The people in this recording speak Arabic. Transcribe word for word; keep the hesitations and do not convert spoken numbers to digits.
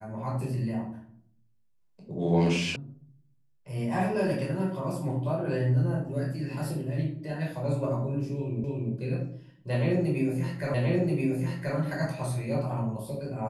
محطة اللعب. ومش هي اغلى، لكن انا خلاص مضطر، لان انا دلوقتي الحاسب الآلي بتاعي خلاص بقى كله شغل وشغل وكده. ده غير ان بيبقى فيه كمان ده غير ان بيبقى فيه كمان حاجات حصريات على منصات الالعاب.